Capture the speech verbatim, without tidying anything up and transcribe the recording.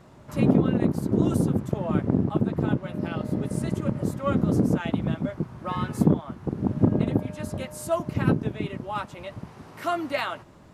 Take you on an exclusive tour of the Cudworth House with Scituate Historical Society member Ron Swan. And if you just get so captivated watching it, come down.